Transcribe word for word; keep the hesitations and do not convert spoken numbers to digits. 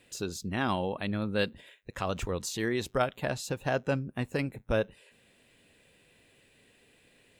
Now, I know that the College World Series broadcasts have had them, I think, but